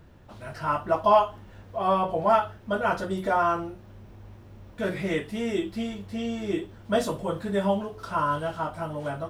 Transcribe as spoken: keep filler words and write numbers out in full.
นะครับแล้วก็ผมว่ามันอาจจะมีการเกิดเหตุที่ที่ที่ไม่สมควรขึ้นในห้องลูกค้านะครับทางโรงแรมต้อง